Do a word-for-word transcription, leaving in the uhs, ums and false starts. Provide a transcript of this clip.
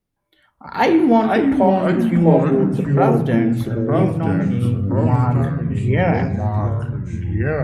I want I to talk want with to you talk about with the you about president's the new president's nominee, new Mark nominee, Mark Yarempth.